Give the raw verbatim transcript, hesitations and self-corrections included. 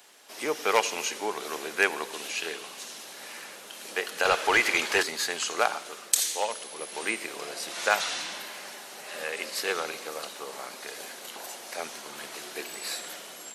Io però sono sicuro che lo vedevo, lo conoscevo. Beh, dalla politica intesa in senso lato, il rapporto con la politica, con la città, eh, il C E V ha ricavato anche tanti momenti bellissimi.